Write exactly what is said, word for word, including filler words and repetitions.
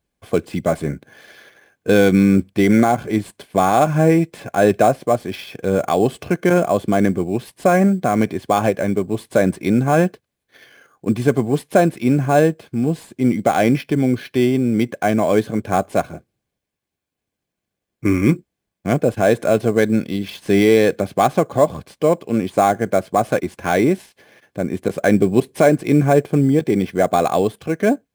vollziehbar sind. Ähm, demnach ist Wahrheit all das, was ich äh, ausdrücke aus meinem Bewusstsein. Damit ist Wahrheit ein Bewusstseinsinhalt. Und dieser Bewusstseinsinhalt muss in Übereinstimmung stehen mit einer äußeren Tatsache. Mhm. Ja, das heißt also, wenn ich sehe, das Wasser kocht dort und ich sage, das Wasser ist heiß, dann ist das ein Bewusstseinsinhalt von mir, den ich verbal ausdrücke.